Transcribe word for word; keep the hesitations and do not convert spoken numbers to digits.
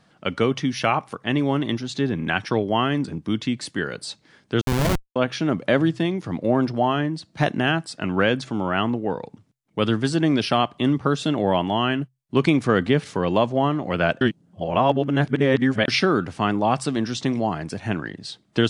a go-to shop for anyone interested in natural wines and boutique spirits. There's a large selection of everything from orange wines, pet nats, and reds from around the world. Whether visiting the shop in person or online, looking for a gift for a loved one, or that you're sure to find lots of interesting wines at Henry's. There's